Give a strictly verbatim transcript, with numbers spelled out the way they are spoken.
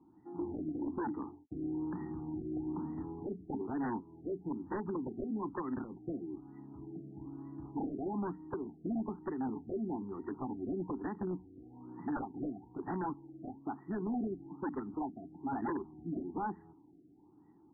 Este verano es el doble de bueno con Rexel. Regalamos trescientos premios de un año de carburante gratis. Y también te damos estacionarios y contratas para luz y el gas